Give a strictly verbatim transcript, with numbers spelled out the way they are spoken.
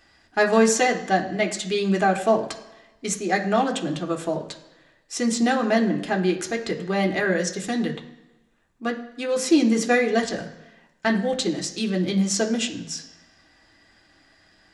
I've always said that next to being without fault is the acknowledgement of a fault, since no amendment can be expected where an error is defended. But you will see in this very letter an haughtiness even in his submissions.